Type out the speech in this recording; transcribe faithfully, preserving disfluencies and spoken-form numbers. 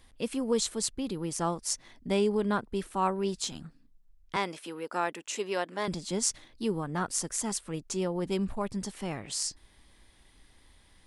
If you wish for speedy results, they will not be far-reaching. And if you regard the trivial advantages, you will not successfully deal with important affairs.